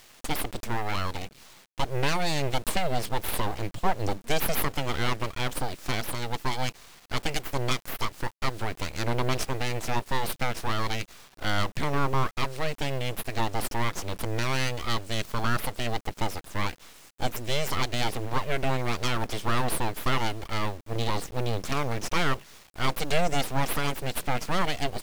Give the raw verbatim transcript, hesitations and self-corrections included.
participatory, but marrying the two is what's so important. This is something that I've been absolutely fascinated with lately. I think it's the next step for everything. Interdimensional beings who have full spirituality, uh, paranormal, everything needs to go this direction. It's a marrying of the philosophy with the physics, right? It's these ideas of what you're doing right now, which is why I was so excited uh, when you guys, when you and Tom reached out, uh, to do this where science meets spirituality. It was